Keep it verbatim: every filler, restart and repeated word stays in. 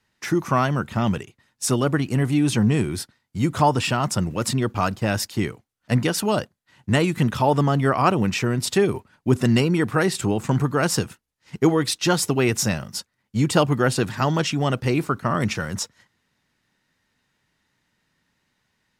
True crime or comedy, celebrity interviews or news, you call the shots on what's in your podcast queue. And guess what? Now you can call them on your auto insurance too with the Name Your Price tool from Progressive. It works just the way it sounds. You tell Progressive how much you want to pay for car insurance.